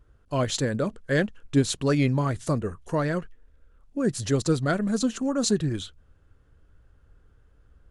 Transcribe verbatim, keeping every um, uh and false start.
I stand up and, displaying my thunder, cry out, "It's just as Madam has assured us it is."